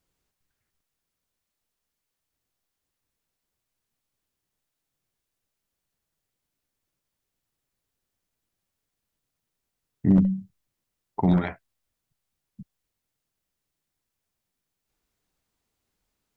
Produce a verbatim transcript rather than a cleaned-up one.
Hum, como é?